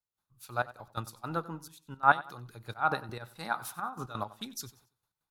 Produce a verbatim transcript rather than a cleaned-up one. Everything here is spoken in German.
vielleicht auch dann zu anderen Süchten neigt und äh, gerade in der Phase dann auch viel zu